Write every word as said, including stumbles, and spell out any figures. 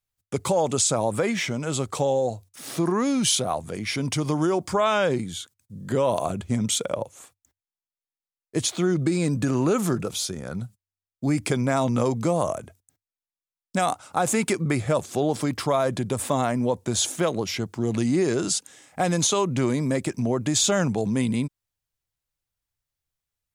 The call to salvation is a call through salvation to the real prize, God Himself. It's through being delivered of sin we can now know God. Now, I think it would be helpful if we tried to define what this fellowship really is, and in so doing make it more discernible, meaning